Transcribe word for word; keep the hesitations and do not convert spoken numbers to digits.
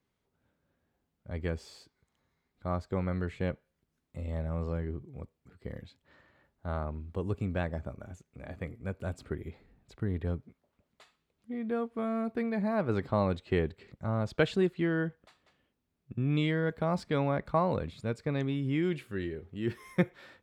I guess, Costco membership. And I was like, what, who cares? Um, but looking back, I thought that's, I think that that's pretty, it's pretty dope, pretty dope uh, thing to have as a college kid, uh, especially if you're near a Costco at college. That's going to be huge for you. You,